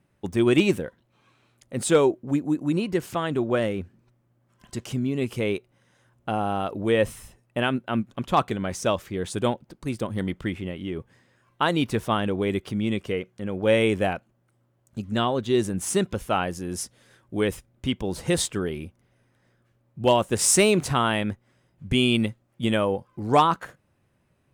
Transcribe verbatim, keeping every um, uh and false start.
will do it either. And so we, we, we need to find a way to communicate uh, with, and I'm I'm I'm talking to myself here, so don't please don't hear me preaching at you. I need to find a way to communicate in a way that acknowledges and sympathizes with people's history, while at the same time being, you know, rock